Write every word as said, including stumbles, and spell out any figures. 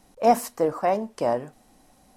efterskänker